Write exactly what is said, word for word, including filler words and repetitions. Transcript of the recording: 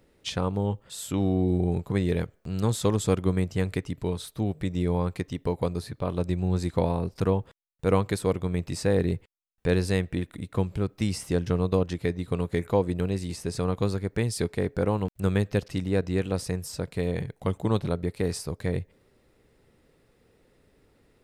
diciamo su, come dire, non solo su argomenti anche tipo stupidi o anche tipo quando si parla di musica o altro, però anche su argomenti seri. Per esempio i, i complottisti al giorno d'oggi che dicono che il Covid non esiste, se è una cosa che pensi, ok, però non, non metterti lì a dirla senza che qualcuno te l'abbia chiesto, ok?